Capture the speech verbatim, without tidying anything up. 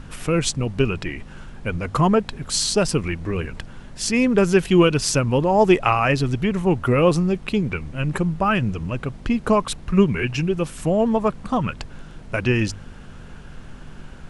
first nobility, and the comet, excessively brilliant, seemed as if you had assembled all the eyes of the beautiful girls in the kingdom, and combined them like a peacock's plumage into the form of a comet. That is,